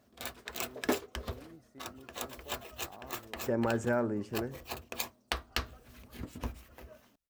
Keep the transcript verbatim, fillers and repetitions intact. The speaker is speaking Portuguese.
Que é mais realista, né?